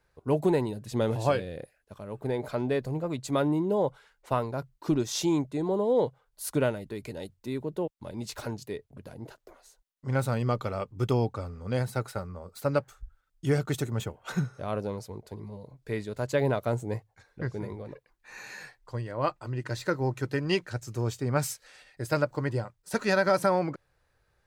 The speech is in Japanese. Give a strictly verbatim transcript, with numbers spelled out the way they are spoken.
ろくねんになってしまいまして、はい、だからろくねんかんでとにかくいちまんにんのファンが来るシーンというものを作らないといけないっていうことを毎日感じて舞台に立ってます。皆さん今から武道館のねサクさんのスタンドアップ予約しておきましょう。いやありがとうございます。本当にもうページを立ち上げなあかんですね。ろくねんごの今夜はアメリカシカゴを拠点に活動していますスタンドアップコメディアン佐久柳川さんを迎え